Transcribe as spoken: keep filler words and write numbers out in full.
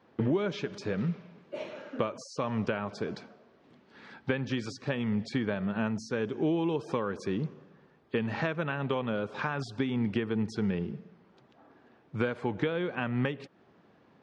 worshipped him, but some doubted. Then Jesus came to them and said, "All authority in heaven and on earth has been given to me. Therefore go and make